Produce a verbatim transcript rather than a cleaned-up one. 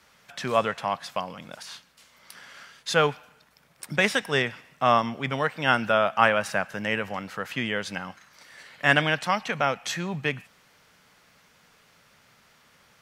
two other talks following this. So basically, um, we've been working on the iOS app, the native one, for a few years now. And I'm going to talk to you about two big